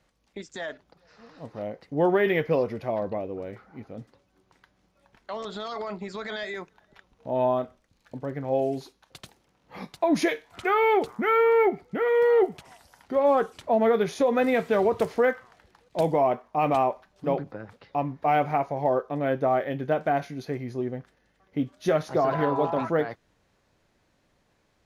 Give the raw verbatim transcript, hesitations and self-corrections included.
He's dead. Okay. We're raiding a pillager tower, by the way, Ethan. Oh, there's another one. He's looking at you. Hold on. I'm breaking holes. Oh, shit! No! No! No! God! Oh, my God, there's so many up there. What the frick? Oh, God. I'm out. Nope. I'm, I have half a heart. I'm gonna die. And did that bastard just say he's leaving? He just got here. What the frick? Back.